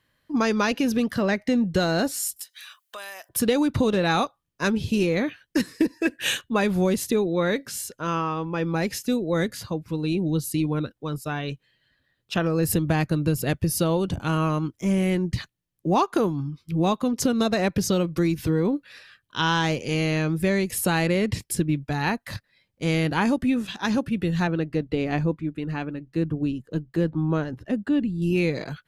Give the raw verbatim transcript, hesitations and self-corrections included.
My mic has been collecting dust, but today we pulled it out. I'm here. My voice still works. Um, my mic still works. Hopefully, we'll see when once I try to listen back on this episode. Um, and welcome, welcome to another episode of Breathe Through. I am very excited to be back, and I hope you've. I hope you've been having a good day. I hope you've been having a good week, a good month, a good year.